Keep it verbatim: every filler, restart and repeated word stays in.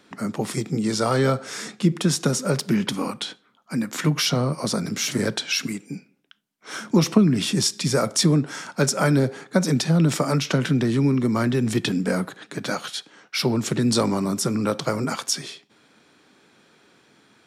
Beim Propheten Jesaja gibt es das als Bildwort, eine Pflugschar aus einem Schwert schmieden. Ursprünglich ist diese Aktion als eine ganz interne Veranstaltung der jungen Gemeinde in Wittenberg gedacht, schon für den Sommer neunzehnhundertdreiundachtzig.